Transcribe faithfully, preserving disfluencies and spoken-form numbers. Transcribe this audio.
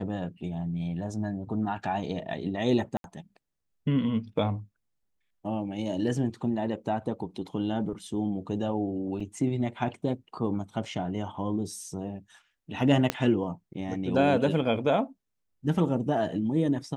شباب، يعني لازم أن يكون معاك عائلة، العيلة بتاعتك. امم فاهم. اه، ما هي لازم تكون العيلة بتاعتك وبتدخل لها برسوم وكده، وتسيب هناك حاجتك وما تخافش عليها خالص. آه، الحاجة هناك حلوة بس يعني. ده ده في الغردقة. ده في الغردقة، المية نفسها